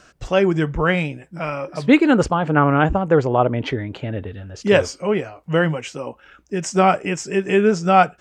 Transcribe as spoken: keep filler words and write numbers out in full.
play with your brain. Uh, Speaking of the spy phenomenon, I thought there was a lot of Manchurian Candidate in this too. Yes. Oh yeah, very much so. It's not, it's, it, it is not